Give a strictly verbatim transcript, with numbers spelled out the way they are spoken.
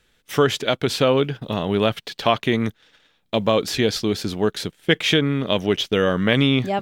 first episode, uh, we left talking about C S. Lewis's works of fiction, of which there are many. Yep.